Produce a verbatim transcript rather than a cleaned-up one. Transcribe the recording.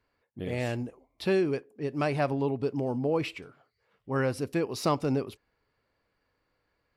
Yes. And two, it, it may have a little bit more moisture. Whereas if it was something that was